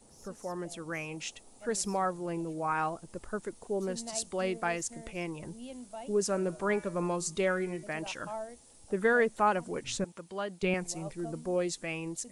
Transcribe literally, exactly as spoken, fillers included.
performance arranged, Chris marveling the while at the perfect coolness displayed by his companion, who was on the brink of a most daring adventure, the very thought of which sent the blood dancing through the boy's veins